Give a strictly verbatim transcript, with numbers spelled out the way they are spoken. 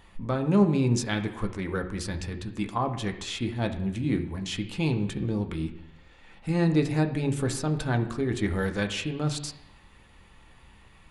by no means adequately represented the object she had in view when she came to Milby, and it had been for some time clear to her that she must